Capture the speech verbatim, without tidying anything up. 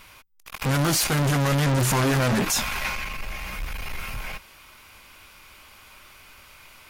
Never spend your money before you have it.